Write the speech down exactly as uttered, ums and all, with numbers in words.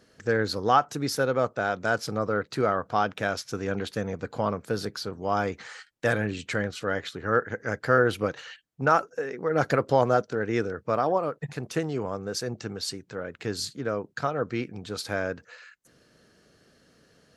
There's a lot to be said about that. That's another two-hour podcast to the understanding of the quantum physics of why that energy transfer actually hurt, occurs. But not we're not going to pull on that thread either. But I want to continue on this intimacy thread because, you know, Connor Beaton just had